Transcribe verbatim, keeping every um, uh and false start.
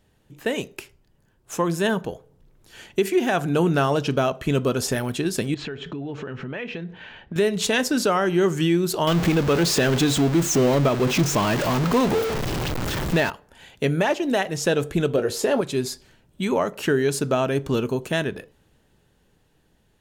think. For example, if you have no knowledge about peanut butter sandwiches and you search Google for information, then chances are your views on peanut butter sandwiches will be formed by what you find on Google. Now, imagine that instead of peanut butter sandwiches, you are curious about a political candidate.